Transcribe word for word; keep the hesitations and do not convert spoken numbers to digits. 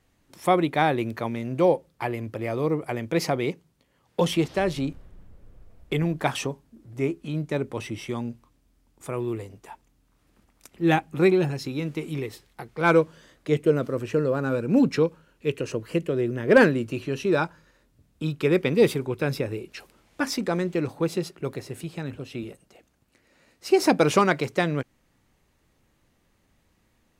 fábrica A le encomendó al empleador, a la empresa B, o si está allí en un caso de interposición fraudulenta. La regla es la siguiente, y les aclaro que esto en la profesión lo van a ver mucho, esto es objeto de una gran litigiosidad y que depende de circunstancias de hecho. Básicamente los jueces lo que se fijan es lo siguiente. Si esa persona que está en nuestro